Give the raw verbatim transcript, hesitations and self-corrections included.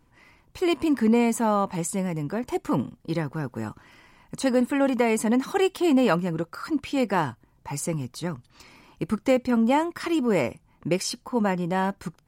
필리핀 근해에서 발생하는 걸 태풍이라고 하고요. 최근 플로리다에서는 허리케인의 영향으로 큰 피해가 발생했죠. 북태평양, 카리브해, 멕시코만이나 북